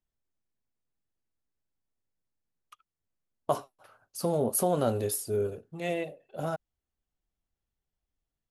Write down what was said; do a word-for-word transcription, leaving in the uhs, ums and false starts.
あ、そう、そうなんです。ね、